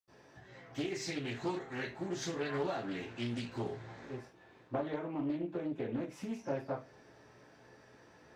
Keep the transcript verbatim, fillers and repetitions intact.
que es el mejor recurso renovable, indicó. Va a llegar un momento en que no exista esta